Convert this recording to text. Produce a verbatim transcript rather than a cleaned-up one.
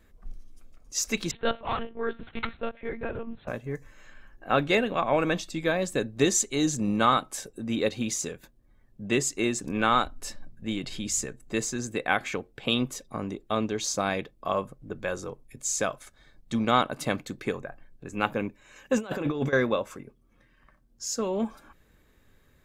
sticky stuff on it. Where's the sticky stuff here? Got it on the side here. Again, I want to mention to you guys that this is not the adhesive. This is not the adhesive. This is the actual paint on the underside of the bezel itself. Do not attempt to peel that. It's not going to, it's not going to go very well for you. So